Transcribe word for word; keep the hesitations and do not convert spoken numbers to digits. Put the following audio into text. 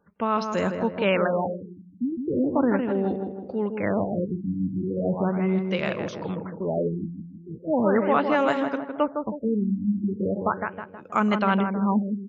paastoja kokeilla. Ympärillä kulkee ja myyttejä ja uskomuksia. Joku asialla ihan totta, annetaan nyt